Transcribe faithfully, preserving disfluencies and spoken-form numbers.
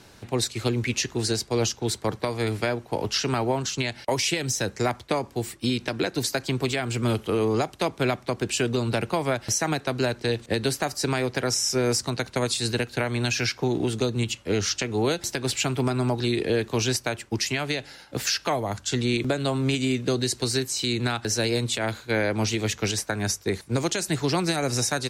polskich olimpijczyków w zespole szkół sportowych w Ełku otrzyma łącznie osiemset laptopów i tabletów z takim podziałem, że będą to laptopy, laptopy przeglądarkowe, same tablety. Dostawcy mają teraz skontaktować się z dyrektorami naszych szkół, uzgodnić szczegóły. Z tego sprzętu będą mogli korzystać uczniowie w szkołach, czyli będą mieli do dyspozycji na zajęciach możliwość korzystania z tych nowoczesnych urządzeń, ale w zasadzie